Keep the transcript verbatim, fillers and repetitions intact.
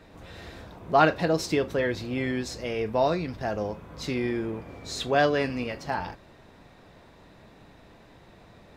A lot of pedal steel players use a volume pedal to swell in the attack.